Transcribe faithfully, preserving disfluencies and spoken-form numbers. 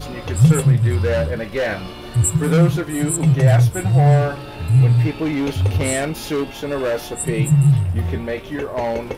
You can certainly do that. And again, for those of you who gasp in horror when people use canned soups in a recipe, you can make your own.